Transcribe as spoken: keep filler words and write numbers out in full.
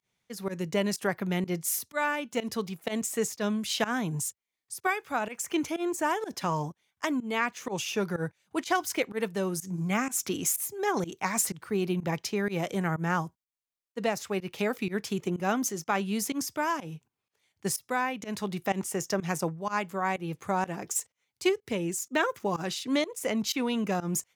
is where the dentist recommended Spry Dental Defense System shines. Spry products contain xylitol, a natural sugar, which helps get rid of those nasty, smelly, acid-creating bacteria in our mouth. The best way to care for your teeth and gums is by using Spry. The Spry Dental Defense System has a wide variety of products: toothpaste, mouthwash, mints, and chewing gums